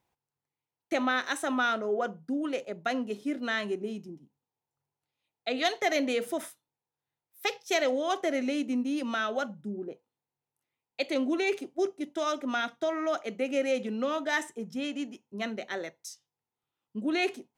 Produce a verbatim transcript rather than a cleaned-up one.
tema asamano wad duule e bange hirnange leydi ndi e yontere nde fof feccere wotere leydi ndi ma wad duule ete nguleki ɓurki tolke ma tollo e degereji nogas e jeeɗiɗi nyande alet nguleki